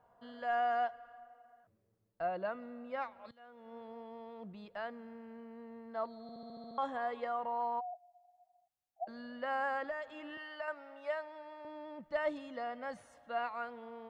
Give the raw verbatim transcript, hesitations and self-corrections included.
ألم يعلم بأن الله يرى كلا لئن لم ينته لنسفعا